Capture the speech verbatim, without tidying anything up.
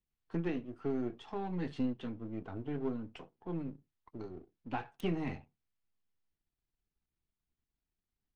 근데 이게 그 처음에 진입장벽이 남들보다는 조금 그 낮긴 해.